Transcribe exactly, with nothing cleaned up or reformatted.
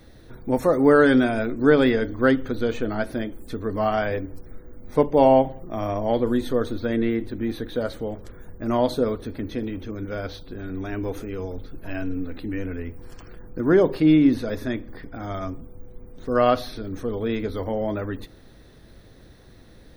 Well, for, we're in a really a great position, I think, to provide football, uh, all the resources they need to be successful, and also to continue to invest in Lambeau Field and the community. The real keys, I think, uh, for us and for the league as a whole and every team